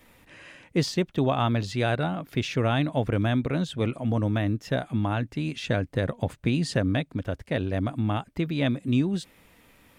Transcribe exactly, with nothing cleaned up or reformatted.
Is-Sibt huwa għamel żjara fix-Shrine of Remembrance u l-Monument Malti Shelter of Peace hemmhekk meta tkellem ma' T V M News.